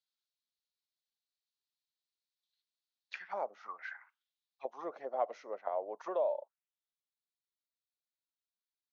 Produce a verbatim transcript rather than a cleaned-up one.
K-pop 是个啥？哦，不是 K-pop 是个啥？我知道。